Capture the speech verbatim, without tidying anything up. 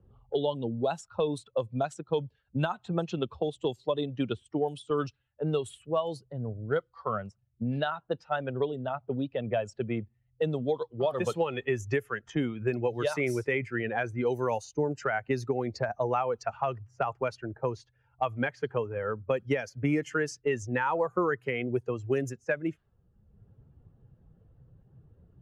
along the west coast of Mexico, not to mention the coastal flooding due to storm surge and those swells and rip currents. Not the time and really not the weekend, guys, to be in the water. water this but, one is different, too, than what we're yes. seeing with Adrian, as the overall storm track is going to allow it to hug the southwestern coast of Mexico there. But, yes, Beatrice is now a hurricane with those winds at seventy.